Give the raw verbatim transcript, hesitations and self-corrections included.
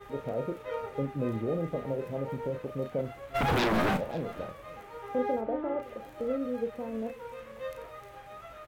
geschaltet und Millionen von amerikanischen Facebook-Nutzern auch angeklagt. Und genau deshalb spielen die sozialen Netze